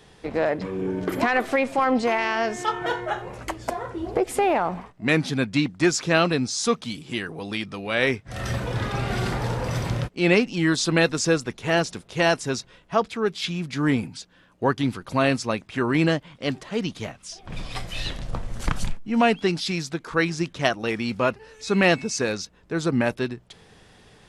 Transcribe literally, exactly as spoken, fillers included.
Good. It's kind of freeform jazz. Big sale. Mention a deep discount and Sookie here will lead the way. In eight years, Samantha says the cast of Cats has helped her achieve dreams, working for clients like Purina and Tidy Cats. You might think she's the crazy cat lady, but Samantha says there's a method